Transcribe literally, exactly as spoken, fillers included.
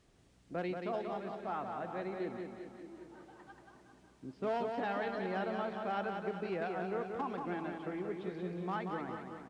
But he told on his father. I bet he didn't. And Saul tarried in the uttermost part of Gibeah under a pomegranate tree, which is in Migron.